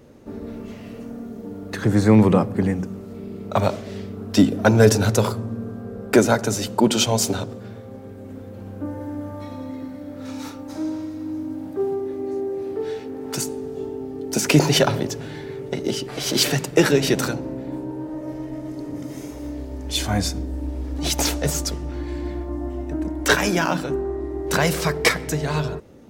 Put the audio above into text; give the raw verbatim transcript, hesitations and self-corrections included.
Die Revision wurde abgelehnt. Aber die Anwältin hat doch gesagt, dass ich gute Chancen habe. Das, das geht nicht, Arvid. Ich, ich, ich werde irre hier drin. Ich weiß. Nichts weißt du. Drei Jahre. Drei verkackte Jahre.